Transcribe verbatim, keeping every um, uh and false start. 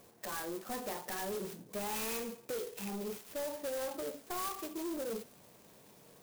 curry, because their curry is damn thick and it's so flavorful, it's so freaking good.